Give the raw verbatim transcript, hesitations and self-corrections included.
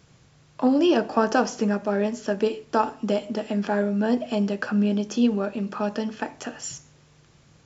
only a quarter of Singaporeans surveyed thought that the environment and the community were important factors